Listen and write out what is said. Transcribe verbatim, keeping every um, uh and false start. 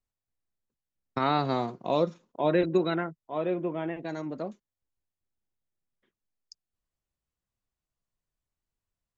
हाँ हाँ। और और एक दो गाना, और एक दो गाने का नाम बताओ।